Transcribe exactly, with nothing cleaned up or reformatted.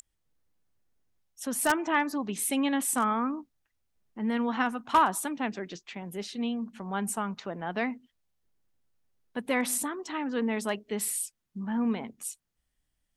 So sometimes we'll be singing a song and then we'll have a pause. Sometimes we're just transitioning from one song to another. But there are some times when there's like this moment